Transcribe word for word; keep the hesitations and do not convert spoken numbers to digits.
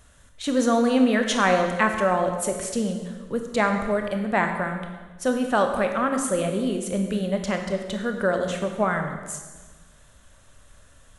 She was only a mere child, after all, at sixteen, with Downport in the background, so he felt quite honestly at ease in being attentive to her girlish requirements.